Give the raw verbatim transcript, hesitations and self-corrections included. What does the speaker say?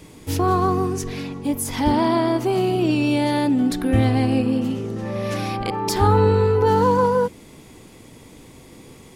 Falls, it's heavy and gray. It tumbles.